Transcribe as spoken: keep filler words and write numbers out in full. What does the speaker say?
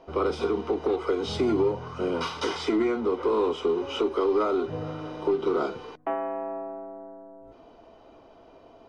Para ser un poco ofensivo, eh, exhibiendo todo su, su caudal cultural.